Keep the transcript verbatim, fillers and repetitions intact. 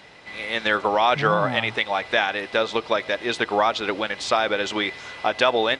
in their garage or anything like that. It does look like that is the garage that it went inside, but as we uh, double in